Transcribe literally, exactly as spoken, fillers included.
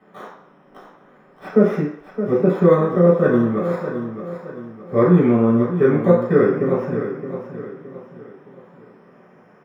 しかし、私はあなた方に言います。悪いものに手向かってはいけません。